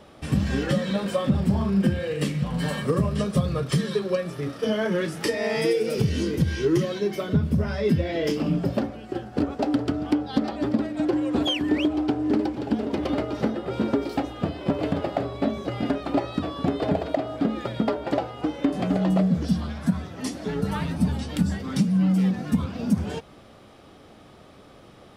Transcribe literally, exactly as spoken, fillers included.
Run dance on a Monday, run dance on a Tuesday, Wednesday, Thursday, run it on a Friday.